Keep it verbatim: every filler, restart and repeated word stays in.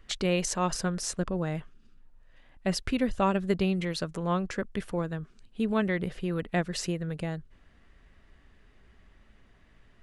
Each day saw some slip away. As Peter thought of the dangers of the long trip before them, he wondered if he would ever see them again.